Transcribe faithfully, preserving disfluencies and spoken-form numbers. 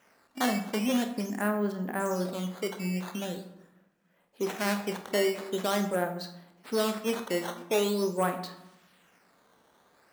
Oh, so he had been hours and hours on foot in the smoke. His hat, his clothes, his eyebrows, his last whiskers, all were white.